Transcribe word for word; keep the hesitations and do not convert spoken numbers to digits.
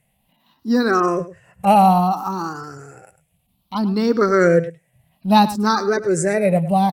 you know, uh, uh, a neighborhood that's not represented of black